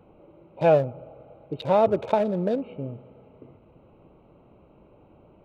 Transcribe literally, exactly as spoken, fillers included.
Herr, ich habe keinen Menschen.